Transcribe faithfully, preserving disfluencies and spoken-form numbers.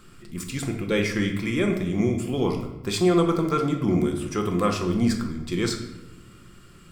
И втиснуть туда еще и клиента ему сложно. Точнее, он об этом даже не думает, с учетом нашего низкого интереса